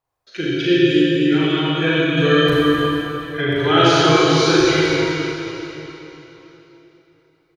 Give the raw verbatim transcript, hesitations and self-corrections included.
continued beyond Edinburgh and Glasgow Central.